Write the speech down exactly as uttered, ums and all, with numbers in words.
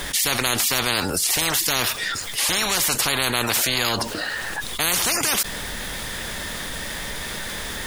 seven on seven and this team stuff. He was the tight end on the field. And I think that's